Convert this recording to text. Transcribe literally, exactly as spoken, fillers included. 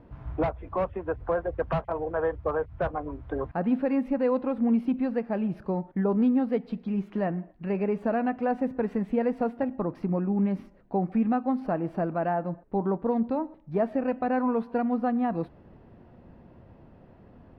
la psicosis después de que pasa algún evento de esta magnitud. A diferencia de otros municipios de Jalisco, los niños de Chiquilistlán regresarán a clases presenciales hasta el próximo lunes, confirma González Alvarado. Por lo pronto, ya se repararon los tramos dañados.